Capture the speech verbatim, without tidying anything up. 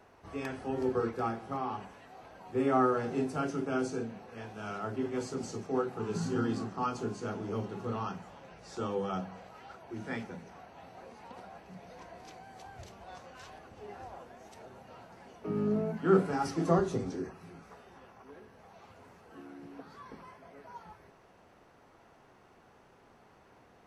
Dan Fogelberg dot com. They are in touch with us and, and uh, are giving us some support for this series of concerts that we hope to put on. So uh, we thank them. You're a fast guitar changer.